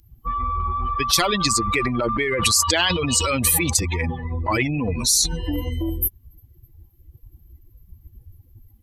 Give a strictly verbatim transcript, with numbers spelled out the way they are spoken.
The challenges of getting Liberia to stand on its own feet again are enormous.